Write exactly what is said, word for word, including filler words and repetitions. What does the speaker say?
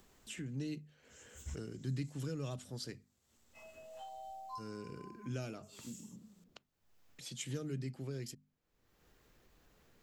Tu venais euh, de découvrir le rap français. Euh, là, là. Si tu viens de le découvrir, et cetera.